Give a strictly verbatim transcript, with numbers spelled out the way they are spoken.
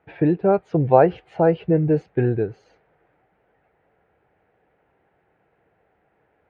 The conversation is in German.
Filter zum Weichzeichnen des Bildes.